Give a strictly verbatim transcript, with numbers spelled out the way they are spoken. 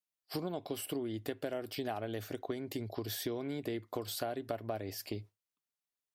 Furono costruite per arginare le frequenti incursioni dei corsari barbareschi.